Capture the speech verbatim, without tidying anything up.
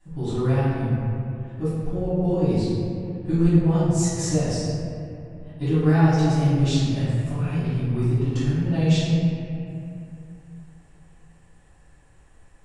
Couples around him, of poor boys who had won success. It aroused his ambition and fired him with a determination